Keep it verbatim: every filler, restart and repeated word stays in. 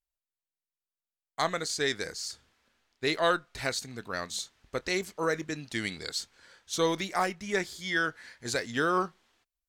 I'm going to say this. They are testing the grounds, but they've already been doing this. So the idea here is that you're